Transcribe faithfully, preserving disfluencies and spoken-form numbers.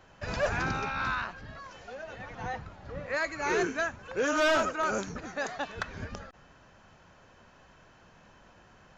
ايه يا جدعان ده؟ ايه ده؟